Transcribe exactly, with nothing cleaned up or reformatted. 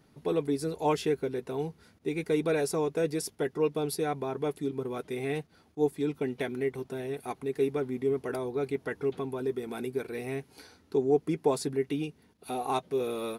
Couple of reasons और share कर लेता हूँ। देखिए कई बार ऐसा होता है जिस पेट्रोल पंप से आप बार बार फ्यूल भरवाते हैं वो फ्यूल कंटेमिनेट होता है। आपने कई बार वीडियो में पढ़ा होगा कि पेट्रोल पंप वाले बेईमानी कर रहे हैं, तो वो भी पॉसिबिलिटी आप